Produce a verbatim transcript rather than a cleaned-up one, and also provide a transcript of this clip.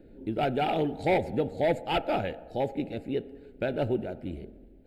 इज़ा जाअहुल खौफ, जब खौफ आता है, खौफ की कैफियत पैदा हो जाती है,